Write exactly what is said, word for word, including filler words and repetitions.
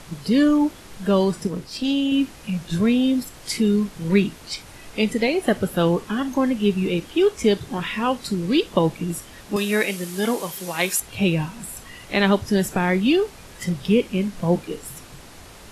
Do goals to achieve and dreams to reach. In today's episode, I'm going to give you a few tips on how to refocus when you're in the middle of life's chaos. And I hope to inspire you to get in focus.